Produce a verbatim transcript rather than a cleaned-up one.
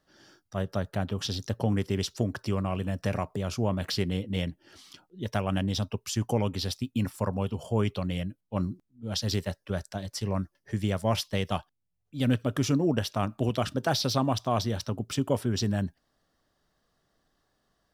tai, tai kääntyykö se sitten kognitiivis-funktionaalinen terapia suomeksi, niin, niin, ja tällainen niin sanottu psykologisesti informoitu hoito, niin on myös esitetty, että, että sillä on hyviä vasteita. Ja nyt mä kysyn uudestaan, puhutaanko me tässä samasta asiasta kuin psykofyysinen